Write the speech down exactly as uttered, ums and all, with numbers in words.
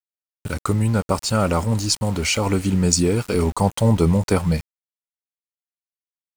La commune appartient à l'arrondissement de Charleville-Mézières et au canton de Monthermé.